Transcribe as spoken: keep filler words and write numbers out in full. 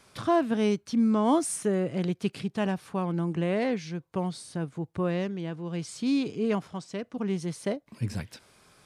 Votre œuvre est immense, elle est écrite à la fois en anglais, je pense à vos poèmes et à vos récits, et en français pour les essais. Exact.